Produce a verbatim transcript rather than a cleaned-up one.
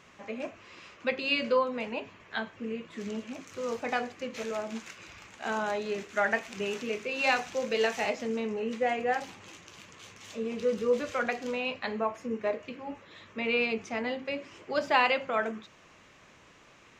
आते हैं, बट ये दो मैंने आपके लिए चुनी है। तो फटाफट से चलो हम आ, ये प्रोडक्ट देख लेते हैं। ये आपको बेला फैशन में मिल जाएगा। ये जो जो भी प्रोडक्ट मैं अनबॉक्सिंग करती हूँ मेरे चैनल पे, वो सारे प्रोडक्ट